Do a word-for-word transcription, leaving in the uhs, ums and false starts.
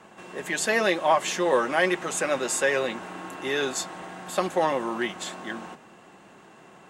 If you're sailing offshore, ninety percent of the sailing is some form of a reach. You're